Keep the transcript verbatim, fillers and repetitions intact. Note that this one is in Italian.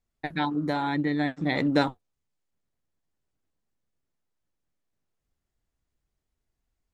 calda e della fredda.